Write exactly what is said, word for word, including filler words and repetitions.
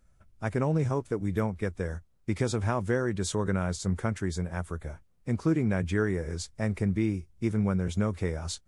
I can only hope that we don't get there, because of how very disorganized some countries in Africa, including Nigeria, is, and can be, even when there's no chaos,